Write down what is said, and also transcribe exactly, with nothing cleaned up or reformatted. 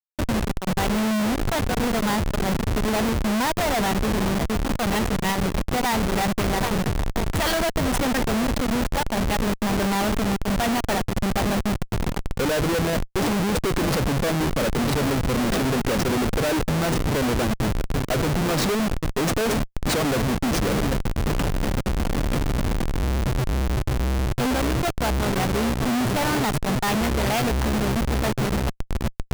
Más por las actividades más relevantes del Instituto Nacional Electoral durante la semana. Saludos como siempre con mucho gusto a Juan Carlos Maldonado que me acompaña para presentar las noticias. Hola Adriana, es un gusto que nos acompañe para conocer la información del quehacer electoral más relevante. A continuación, estas son las noticias. El domingo cuatro de abril iniciaron las campañas de la elección del Instituto